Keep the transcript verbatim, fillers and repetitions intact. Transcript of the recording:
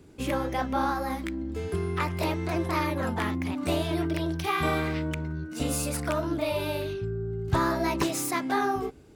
Joga bola até plantar no abacateiro, brincar de se esconder, bola de sabão.